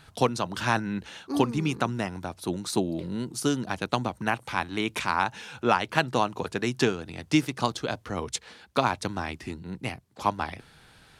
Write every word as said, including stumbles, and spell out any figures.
คนสำคัญคนที่มีตำแหน่งแบบสูงๆซึ่งอาจจะต้องแบบนัดผ่านเลขาหลายขั้นตอนกว่าจะได้เจอเนี่ย difficult to approach ก็อาจจะหมายถึงเนี่ยความหมาย